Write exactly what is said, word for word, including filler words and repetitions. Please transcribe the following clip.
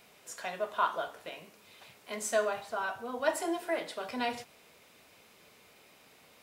It's kind of a potluck thing. And so I thought, well, what's in the fridge? What can I